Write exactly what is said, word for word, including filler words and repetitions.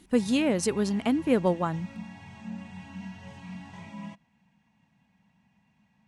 For years it was an enviable one.